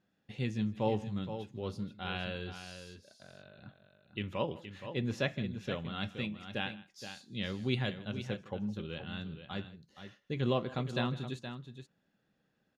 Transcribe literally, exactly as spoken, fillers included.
his involvement wasn't as uh, involved in the second film, and I think that you know we had, as I said, problems with it, and I I think a lot of it comes down to just down to just